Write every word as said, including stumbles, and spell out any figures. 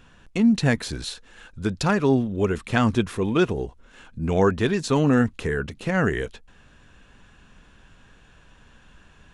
In Texas, the title would have counted for little, nor did its owner care to carry it.